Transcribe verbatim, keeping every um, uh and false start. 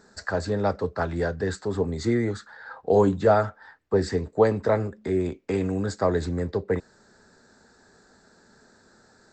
casi en la totalidad de estos homicidios, hoy ya pues se encuentran eh, en un establecimiento penitenciario.